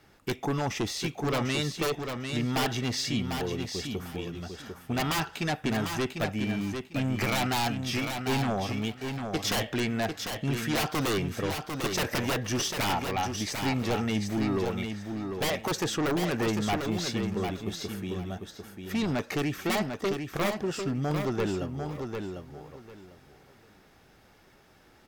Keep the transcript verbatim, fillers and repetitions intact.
e conosce sicuramente, sicuramente l'immagine simbolo di questo film, una macchina piena zeppa di ingranaggi enormi e Chaplin infilato dentro che cerca di aggiustarla, di stringerne i bulloni. Beh, questa è solo una delle immagini simbolo di questo film, film che riflette proprio sul mondo del lavoro.